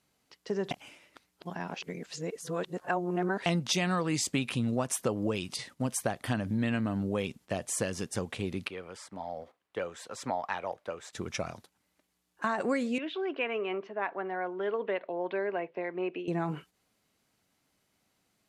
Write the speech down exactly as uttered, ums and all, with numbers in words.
to the And generally speaking, what's the weight? What's that kind of minimum weight that says it's okay to give a small dose, a small adult dose to a child? Uh, we're usually getting into that when they're a little bit older, like they're maybe, you know,